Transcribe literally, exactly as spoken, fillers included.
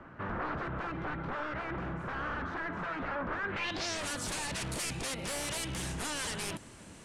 Sunshine for you, and I try to keep it hidden, honey.